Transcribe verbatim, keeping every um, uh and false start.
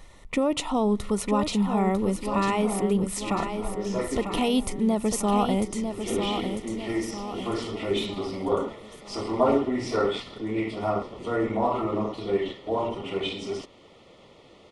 George Holt was George watching Holt her with eyes linked shut, but Kate never but saw Kate it. Never saw it. In case the first filtration doesn't work. So for my research, we need to have a very modern and up-to-date water filtration system.